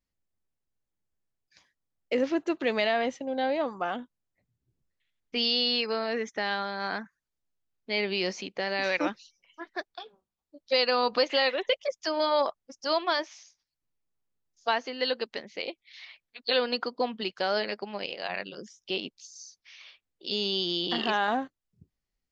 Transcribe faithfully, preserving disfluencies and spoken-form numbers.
Esa fue tu primera vez en un avión, ¿va? Sí, vos estaba nerviosita, la verdad. Pero pues la verdad es que estuvo, estuvo más fácil de lo que pensé. Creo que lo único complicado era como llegar a los gates y, Ajá.